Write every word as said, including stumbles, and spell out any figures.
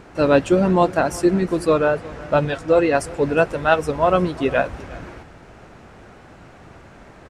توجه ما تأثیر می‌گذارد و مقداری از قدرت مغز ما را می‌گیرد.